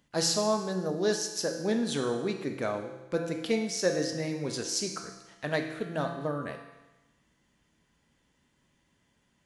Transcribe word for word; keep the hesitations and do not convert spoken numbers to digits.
I saw him in the lists at Windsor a week ago, but the king said his name was a secret, and I could not learn it.